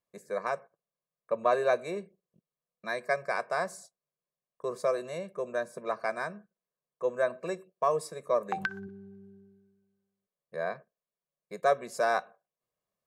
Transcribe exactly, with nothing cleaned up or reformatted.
istirahat, kembali lagi, naikkan ke atas kursor ini, kemudian sebelah kanan, kemudian klik pause recording. Ya, kita bisa